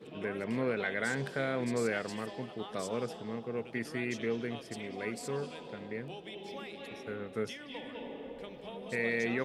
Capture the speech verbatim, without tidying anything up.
de la, uno de la granja, uno de armar computadoras, que no me acuerdo, P C Building Simulator también. Entonces, eh, yo